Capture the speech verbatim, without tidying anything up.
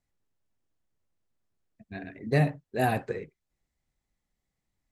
Nah, dia, nah,